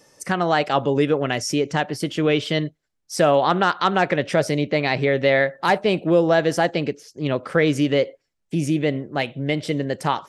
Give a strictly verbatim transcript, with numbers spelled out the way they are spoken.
It's kind of like I'll believe it when I see it type of situation. So I'm not I'm not going to trust anything I hear there. I think Will Levis, I think it's, you know, crazy that he's even like mentioned in the top